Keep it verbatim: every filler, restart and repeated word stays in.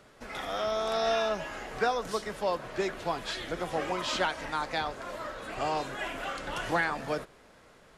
Uh, Bella's looking for a big punch, looking for one shot to knock out um, Brown, but